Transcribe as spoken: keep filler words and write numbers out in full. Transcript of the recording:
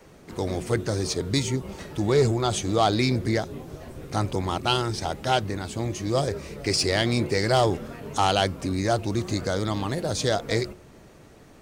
Con ofertas de servicio, tú ves una ciudad limpia, tanto Matanzas, Cárdenas, son ciudades que se han integrado a la actividad turística de una manera, o sea, es